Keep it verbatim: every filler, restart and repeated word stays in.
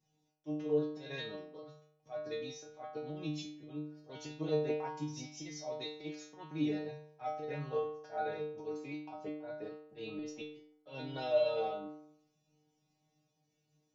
terenurilor. Va trebui să facă municipiul procedură de achiziție sau de expropriere a terenurilor care vor fi afectate de investiții. În